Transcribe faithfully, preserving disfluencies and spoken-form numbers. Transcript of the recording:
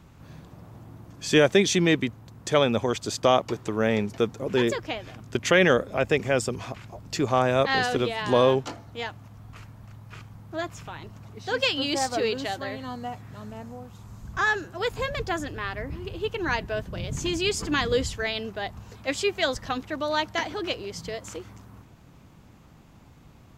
See, I think she may be telling the horse to stop with the reins. The, the, That's okay, though. The trainer, I think, has them too high up oh, instead of yeah. low. Yep. Well, that's fine. They'll get used to, to each other. Rein on that, on that horse? Um, with him, it doesn't matter. He can ride both ways. He's used to my loose rein, but if she feels comfortable like that, he'll get used to it. See?